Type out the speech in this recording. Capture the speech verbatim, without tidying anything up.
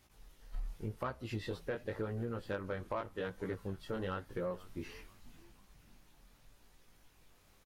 Infatti ci si aspetta che ognuno serva in parte anche le funzioni altri auspici.